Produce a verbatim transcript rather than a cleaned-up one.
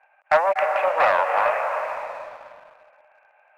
I like it too well, boy.